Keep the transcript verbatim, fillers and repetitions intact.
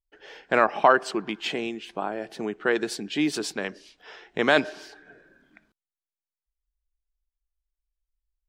and our hearts would be changed by it. And we pray this in Jesus' name. Amen.